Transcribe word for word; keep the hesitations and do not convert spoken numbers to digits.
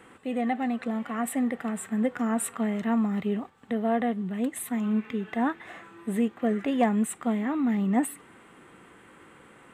இப்போ இது என்ன பண்ணிக்கலாம், காஸ் இன்ட்டு காஸ் வந்து காஸ் ஸ்கொயராக மாறிடும். Divided by sine theta is equal to M square minus